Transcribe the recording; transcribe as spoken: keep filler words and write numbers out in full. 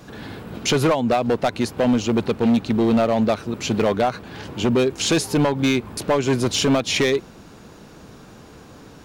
przez ronda, bo taki jest pomysł, żeby te pomniki były na rondach przy drogach, żeby wszyscy mogli spojrzeć, zatrzymać się